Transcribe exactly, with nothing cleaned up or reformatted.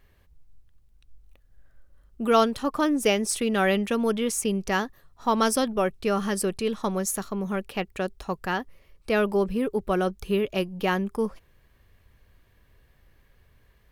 গ্ৰন্থখন যেন শ্ৰী নৰেন্দ্ৰ মোদীৰ চিন্তা, সমাজত বৰ্তি অহা জটিল সমস্যাসমূহৰ ক্ষেত্ৰত থকা তেওঁৰ গভীৰ উপলব্ধিৰ এক জ্ঞানকোষ